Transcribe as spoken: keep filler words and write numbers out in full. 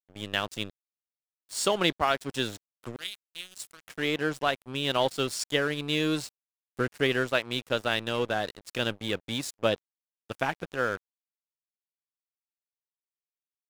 be announcing so many products, which is great news for creators like me and also scary news for creators like me because I know that it's going to be a beast. But the fact that they're